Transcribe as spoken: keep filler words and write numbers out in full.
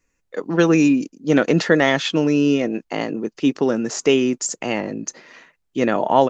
really, you know, internationally and and with people in the States and, you know, all